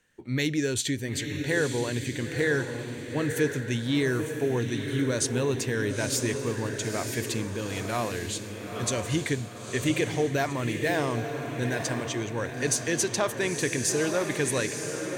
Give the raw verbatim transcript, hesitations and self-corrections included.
Maybe those two things are comparable, and if you compare one-fifth of the year for the U S military, that's the equivalent to about fifteen billion dollars. And so if he could if he could hold that money down, then that's how much he was worth. It's it's a tough thing to consider, though, because, like,